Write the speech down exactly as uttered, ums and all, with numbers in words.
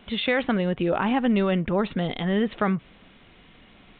to share something with you. I have a new endorsement, and it is from